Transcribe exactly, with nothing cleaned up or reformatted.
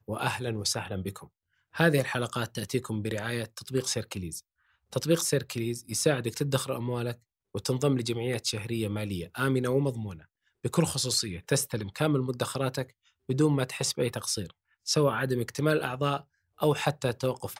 وأهلا وسهلا بكم. هذه الحلقات تأتيكم برعاية تطبيق سيركليز. تطبيق سيركليز يساعدك تدخر أموالك وتنضم لجمعيات شهرية مالية آمنة ومضمونة بكل خصوصية، تستلم كامل مدخراتك بدون ما تحس بأي تقصير، سواء عدم اكتمال الأعضاء أو حتى توقف